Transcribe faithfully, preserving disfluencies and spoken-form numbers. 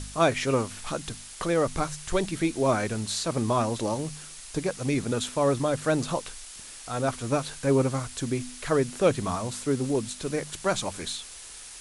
I should have had to clear a path twenty feet wide and seven miles long to get them even as far as my friend's hut, and after that they would have had to be carried thirty miles through the woods to the express office.